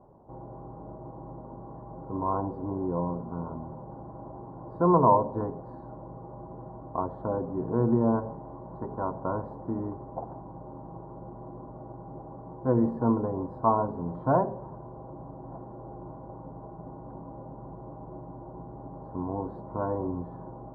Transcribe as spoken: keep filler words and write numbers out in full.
reminds me of um, similar objects I showed you earlier. Check out those two. Very similar in size and shape. Some more strange